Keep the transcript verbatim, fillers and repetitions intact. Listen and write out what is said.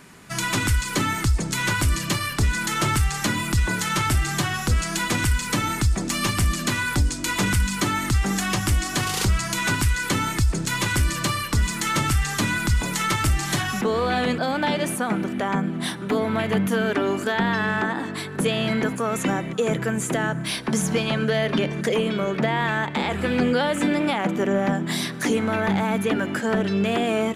Оңайды сондықтан болмайды тұруға, дейінді қозғап еркін ұстап, бізбенен бірге қимылда. Әркімнің өзінің әр түрі қимылы әдемі көрінер.